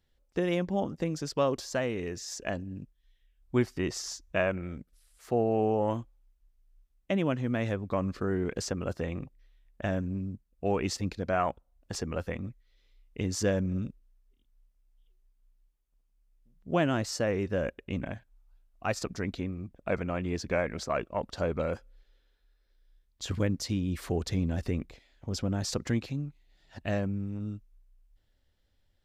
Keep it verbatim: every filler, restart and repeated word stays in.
The important things as well to say is, and with this, um, for anyone who may have gone through a similar thing, um, or is thinking about a similar thing, is um, when I say that, you know, I stopped drinking over nine years ago, and it was like October twenty fourteen, I think, was when I stopped drinking. Um,